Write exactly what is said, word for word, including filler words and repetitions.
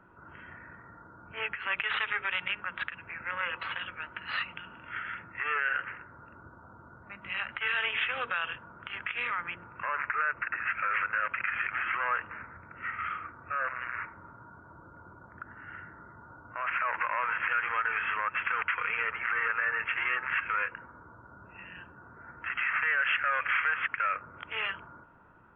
Yeah, because I guess everybody in England's going to be really upset about this, you know? Yeah. I mean, how, how do you feel about it? Do you care? I mean... I'm glad that it's over now, because it was like... Um... I felt that I was the only one who was, like, still putting any real energy into it. Yeah. Did you see our show at Frisco? Yeah.